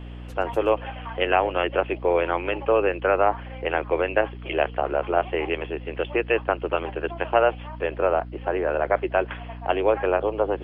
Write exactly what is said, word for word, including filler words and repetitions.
Tan solo en la uno hay tráfico en aumento de entrada en Alcobendas y Las Tablas. La seis y eme seiscientos siete están totalmente despejadas de entrada y salida de la capital, al igual que las rondas de